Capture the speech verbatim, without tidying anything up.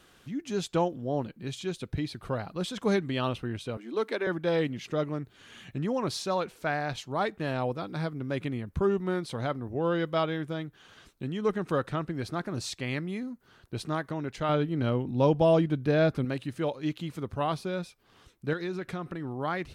you just don't want it. It's just a piece of crap. Let's just go ahead and be honest with yourselves. You look at it every day and you're struggling and you want to sell it fast right now without having to make any improvements or having to worry about anything. And you're looking for a company that's not going to scam you, that's not going to try to, you know, lowball you to death and make you feel icky for the process. There is a company right